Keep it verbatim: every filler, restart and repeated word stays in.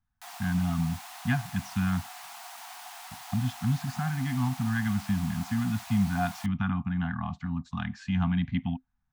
And um, yeah, it's uh, I'm just I'm just excited to get going for the regular season and see where this team's at, see what that opening night roster looks like, see how many people